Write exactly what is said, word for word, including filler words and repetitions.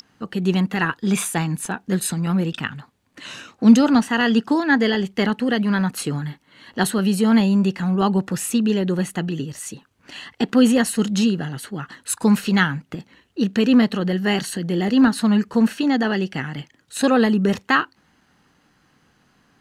che diventerà l'essenza del sogno americano. Un giorno sarà l'icona della letteratura di una nazione. La sua visione indica un luogo possibile dove stabilirsi. È poesia sorgiva la sua, sconfinante. Il perimetro del verso e della rima sono il confine da valicare. Solo la libertà